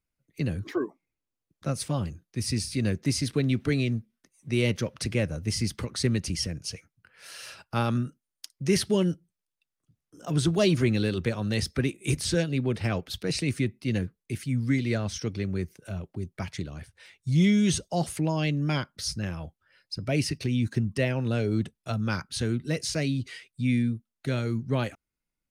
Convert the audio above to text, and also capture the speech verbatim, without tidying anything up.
you know, true. That's fine. This is, you know, this is when you bring in the airdrop together. This is proximity sensing. Um, this one, I was wavering a little bit on this, but it, it certainly would help, especially if you, you know, if you really are struggling with, uh, with battery life. Use offline maps now. So basically you can download a map. So let's say you go, right,